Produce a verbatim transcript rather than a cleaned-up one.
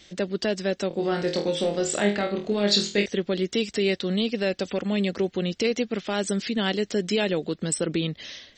deputetëve të Kuvendit të Kosovës. Ai ka kërkuar që spektri politik të jetë unik dhe të formojë një grup uniteti për fazën finale të dialogut me Serbinë.